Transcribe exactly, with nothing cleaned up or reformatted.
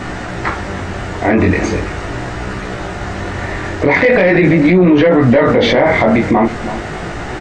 عندي الإنسان. في الحقيقة هذه الفيديو مجرد دردشة حبيت معكم